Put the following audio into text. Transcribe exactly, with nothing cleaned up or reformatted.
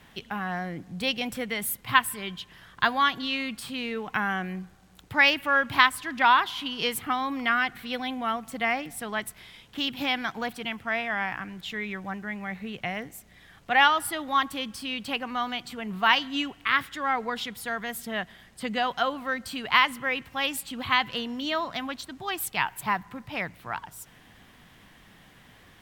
uh, dig into this passage, I want you to um, pray for Pastor Josh. He is home not feeling well today, so let's keep him lifted in prayer. I'm sure you're wondering where he is. But I also wanted to take a moment to invite you after our worship service to, to go over to Asbury Place to have a meal in which the Boy Scouts have prepared for us.